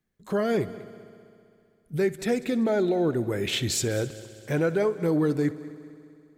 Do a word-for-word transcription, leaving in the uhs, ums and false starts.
crying. "They've taken my Lord away," she said, "and I don't know where they